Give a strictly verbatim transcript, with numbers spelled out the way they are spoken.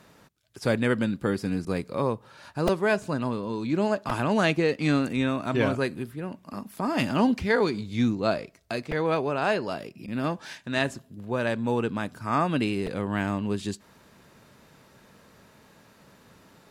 So I'd never been the person who's like, oh, I love wrestling. Oh, oh you don't like? Oh, I don't like it. You know, you know. I'm yeah. always like, if you don't, oh, fine. I don't care what you like. I care about what I like. You know, and that's what I molded my comedy around. Was just